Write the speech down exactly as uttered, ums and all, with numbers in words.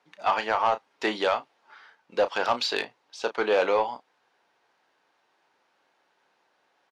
Ariaratheia, d'après Ramsay, s'appelait alors